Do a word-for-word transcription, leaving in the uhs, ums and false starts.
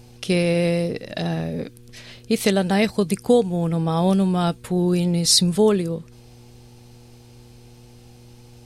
και ε, ήθελα να έχω δικό μου όνομα, όνομα που είναι συμβόλαιο.